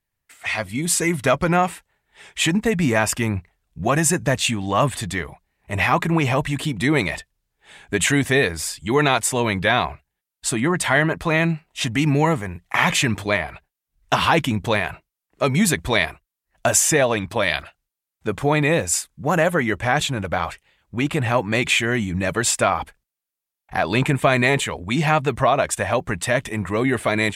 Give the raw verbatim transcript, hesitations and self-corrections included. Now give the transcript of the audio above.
have you saved up enough? Shouldn't they be asking, what is it that you love to do, and how can we help you keep doing it? The truth is, you're not slowing down. So your retirement plan should be more of an action plan, a hiking plan, a music plan, a sailing plan. The point is, whatever you're passionate about, we can help make sure you never stop. At Lincoln Financial, we have the products to help protect and grow your financial